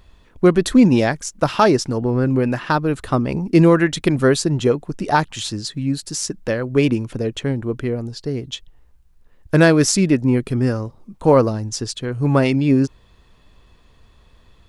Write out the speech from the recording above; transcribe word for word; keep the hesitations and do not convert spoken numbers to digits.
where between the acts, the highest noblemen were in the habit of coming in order to converse and joke with the actresses who used to sit there waiting for their turn to appear on the stage. And I was seated near Camille, Coraline's sister, whom I amused